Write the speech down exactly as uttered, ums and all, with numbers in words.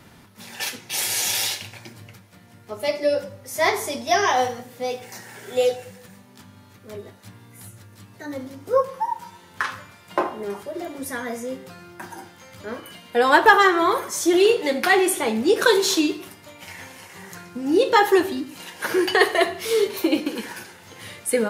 En fait, le ça c'est bien euh, fait les. Voilà. T'en as mis beaucoup. Il en faut de la mousse à raser. Hein? Alors apparemment, Siri n'aime pas les slimes ni crunchy, ni pas fluffy. C'est bon.